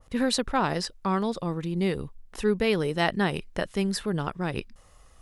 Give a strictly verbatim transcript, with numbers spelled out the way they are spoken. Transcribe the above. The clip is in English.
To her surprise, Arnold already knew, through Bailey that night, that things were not right.